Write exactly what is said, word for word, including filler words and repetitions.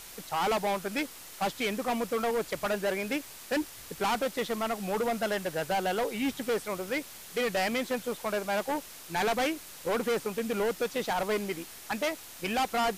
చాలా బాగుంటుంది. ఫస్ట్ ఎందుకు అమ్ముతుండవో చెప్పడం జరిగింది. దెన్ ఈ ప్లాట్ వచ్చేసి మనకు మూడు వందల రెండు గజాలలో ఈస్ట్ ఫేస్ ఉంటుంది. దీని డైమెన్షన్ చూసుకుంటే మనకు నలభై రోడ్ ఫేస్ ఉంటుంది. లోతు వచ్చేసి అరవై ఎనిమిది అంటే విల్లా ప్రా